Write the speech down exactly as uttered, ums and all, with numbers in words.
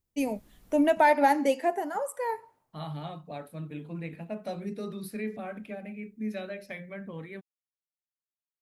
हूँ। तुमने part one देखा था ना उसका? हाँ हाँ, पार्ट वन बिल्कुल देखा था, तभी तो दूसरे पार्ट के आने की इतनी ज्यादा एक्साइटमेंट हो रही है।